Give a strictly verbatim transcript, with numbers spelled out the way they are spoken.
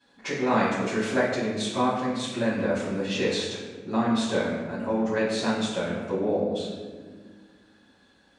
Electric light was reflected in sparkling splendour from the schist, limestone and old red sandstone of the walls.